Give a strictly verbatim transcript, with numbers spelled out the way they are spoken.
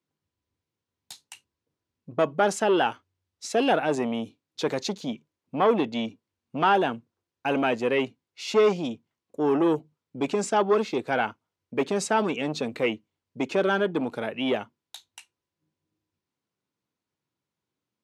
Babbar Sallah, sallar azumi, cika ciki, maulidi, malam, almajirai, shehi, ƙolo, bikin sabuwar shekara, bikin samun ‘yancin kai, bikin ranar dimokuraɗiyya.